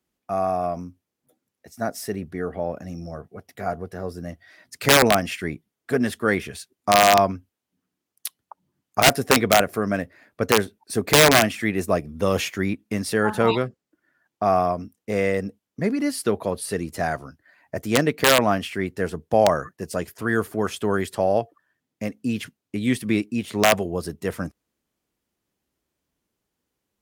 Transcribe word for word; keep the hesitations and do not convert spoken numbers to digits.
Um, it's not City Beer Hall anymore. What the God? What the hell's the name? It's Caroline Street. Goodness gracious. Um, I have to think about it for a minute. But there's so Caroline Street is like the street in Saratoga, uh-huh. um, and maybe it is still called City Tavern. At the end of Caroline Street, there's a bar that's like three or four stories tall, and each it used to be each level was a different.